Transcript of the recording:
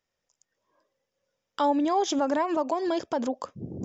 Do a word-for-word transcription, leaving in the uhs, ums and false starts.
а у меня уже ваграм вагон моих подруг